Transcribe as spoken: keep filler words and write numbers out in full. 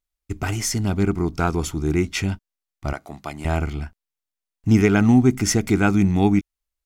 que parecen haber brotado a su derecha para acompañarla, ni de la nube que se ha quedado inmóvil